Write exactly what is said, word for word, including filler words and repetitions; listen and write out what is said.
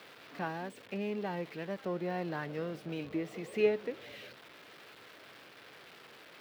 en la declaratoria del año dos mil diecisiete.